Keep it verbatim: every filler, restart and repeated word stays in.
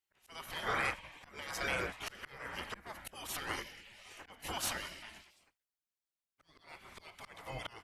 for the family of Nazanin. Of course, of course. Point of order.